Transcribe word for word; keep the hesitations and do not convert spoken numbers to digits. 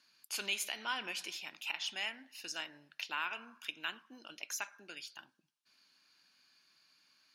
Zunächst einmal möchte ich Herrn Cashman für seinen klaren, prägnanten und exakten Bericht danken.